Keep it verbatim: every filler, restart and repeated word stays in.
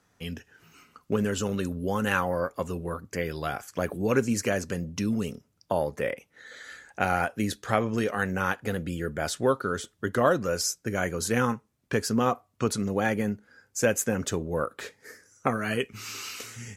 when there's only one hour of the workday left? Like, what have these guys been doing all day? Uh, these probably are not going to be your best workers. Regardless, the guy goes down, picks them up, puts them in the wagon, sets them to work. All right.